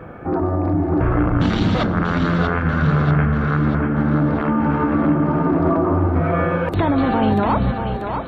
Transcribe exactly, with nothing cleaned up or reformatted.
頼めばいいの？